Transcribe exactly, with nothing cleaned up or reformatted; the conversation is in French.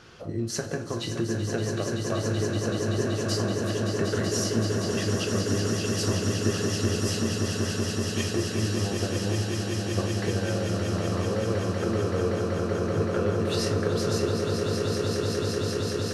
Une certaine quantité de